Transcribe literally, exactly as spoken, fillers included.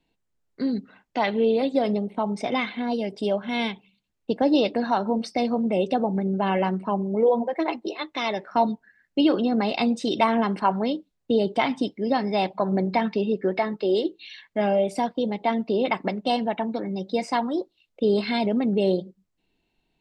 Ừ, tại vì á, giờ nhận phòng sẽ là hai giờ chiều ha. Thì có gì tôi hỏi homestay hôm để cho bọn mình vào làm phòng luôn với các anh chị hát ca được không? Ví dụ như mấy anh chị đang làm phòng ấy thì các anh chị cứ dọn dẹp, còn mình trang trí thì cứ trang trí. Rồi sau khi mà trang trí đặt bánh kem vào trong tủ lạnh này kia xong ấy thì hai đứa mình về.